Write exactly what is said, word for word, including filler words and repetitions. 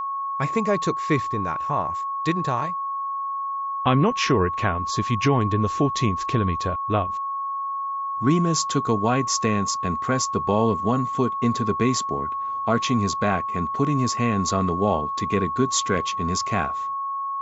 I think I took fifth in that half, didn't I? I'm not sure it counts if you joined in the fourteenth kilometer, love. Remus took a wide stance and pressed the ball of one foot into the baseboard, arching his back and putting his hands on the wall to get a good stretch in his calf.